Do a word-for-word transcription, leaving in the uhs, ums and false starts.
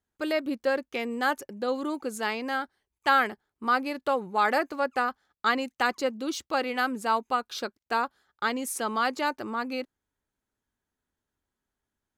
आपले भितर केन्नाच दवरूंक जायना ताण मागीर तो वाडत वता आनी ताचे दुश्परिणाम जावपाक शकता आनी समाजांत मागीर